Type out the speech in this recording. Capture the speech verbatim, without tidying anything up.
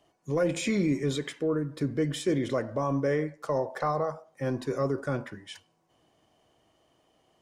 Lychee is exported to big cities like Bombay, Kolkata and to other countries.